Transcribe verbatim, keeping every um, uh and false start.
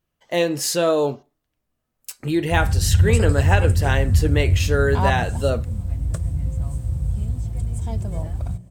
And so you'd have to screen them ahead of time to make sure that the